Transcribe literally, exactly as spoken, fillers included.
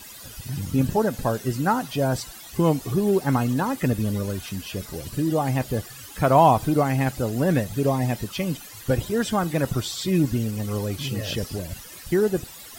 The important part is not just who am, who am I not going to be in relationship with? Who do I have to cut off? Who do I have to limit? Who do I have to change? But here's who I'm going to pursue being in relationship yes. with. Here are the